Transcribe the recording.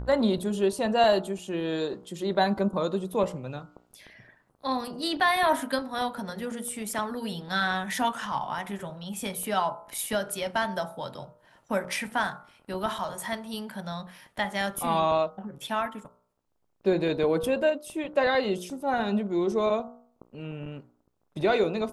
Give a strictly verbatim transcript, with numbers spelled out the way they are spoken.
那你就是现在就是就是一般跟朋友都去做什么呢？嗯，一般要是跟朋友，可能就是去像露营啊、烧烤啊这种明显需要需要结伴的活动，或者吃饭，有个好的餐厅，可能大家聚一啊、聊会儿天儿这种。对对对，我觉得去大家一起吃饭，就比如说，嗯，比较有那个